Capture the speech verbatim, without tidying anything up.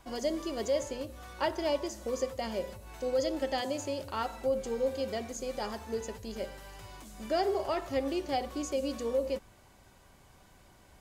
वजन की वजह से आर्थराइटिस हो सकता है, तो वजन घटाने से आपको जोड़ों के दर्द से राहत मिल सकती है। गर्म और ठंडी थेरेपी से भी जोड़ों के